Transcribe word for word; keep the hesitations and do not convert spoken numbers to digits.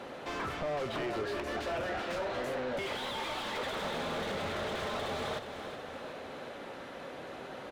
Oh, Jesus.